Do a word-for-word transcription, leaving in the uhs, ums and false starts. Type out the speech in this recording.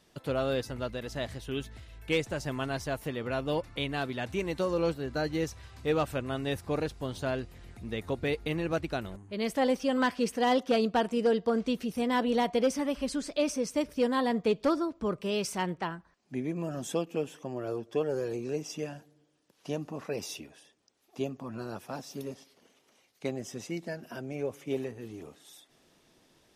Doctorado de Santa Teresa de Jesús, que esta semana se ha celebrado en Ávila. Tiene todos los detalles Eva Fernández, corresponsal de COPE en el Vaticano. En esta lección magistral que ha impartido el pontífice en Ávila, Teresa de Jesús es excepcional ante todo porque es santa. Vivimos nosotros, como la doctora de la Iglesia, tiempos recios, tiempos nada fáciles, que necesitan amigos fieles de Dios.